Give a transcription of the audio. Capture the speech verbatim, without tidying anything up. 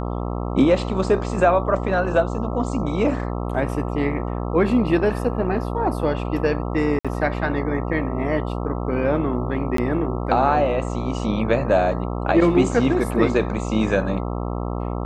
E acho que você precisava para finalizar, você não conseguia. Aí você tinha... Hoje em dia deve ser até mais fácil. Eu acho que deve ter... Se achar nego na internet, trocando, vendendo. Também. Ah, é, sim, sim, verdade. A eu específica que você precisa, né?